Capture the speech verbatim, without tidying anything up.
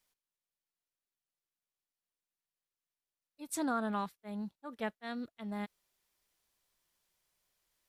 It's an on and off thing. He'll get them, and then